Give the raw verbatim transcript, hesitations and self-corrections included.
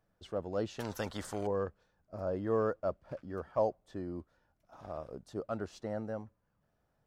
this revelation. Thank you for uh, your uh, your help to uh, to understand them.